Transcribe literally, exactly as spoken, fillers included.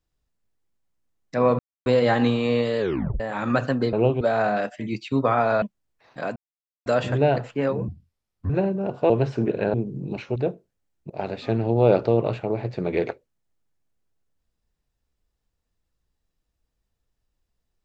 هو بي- يعني عامة الراجل. بيبقى في اليوتيوب ع- ده أشهر حاجة لا فيها هو. لا لا خالص، بس المشهور ده علشان هو يعتبر أشهر واحد في مجاله.